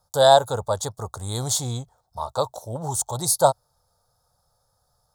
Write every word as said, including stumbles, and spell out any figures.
तयार करपाचे प्रक्रियेविशीं म्हाका खूब हुस्को दिसता.